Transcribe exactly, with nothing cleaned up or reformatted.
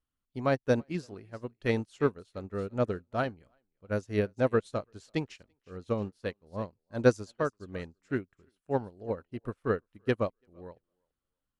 He might then easily have obtained service under another daimyo, but as he had never sought distinction for his own sake alone, and as his heart remained true to his former lord, he preferred to give up the world.